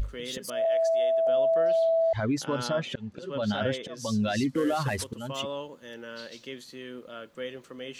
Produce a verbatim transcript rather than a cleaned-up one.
created by X D A developers. अठ्ठावीस वर्षात शंकर बनारसच्या बंगाली टोला हायस्कूलात शिकला. And uh, it gives you uh, great information